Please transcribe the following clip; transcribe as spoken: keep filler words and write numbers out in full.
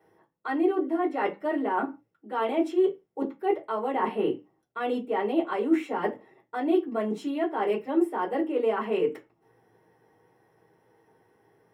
अनिरुद्ध जाटकरला गाण्याची उत्कट आवड आहे आणि त्याने आयुष्यात अनेक मंचीय कार्यक्रम सादर केले आहेत.